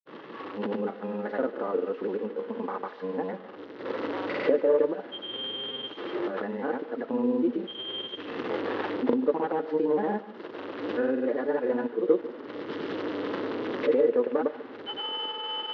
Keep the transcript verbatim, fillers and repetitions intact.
menggunakan laser terlalu sulit untuk memapaskannya. Saya coba rasanya tidak mengundi. Untuk mata kuningnya tidak ada dengan tutup. Saya coba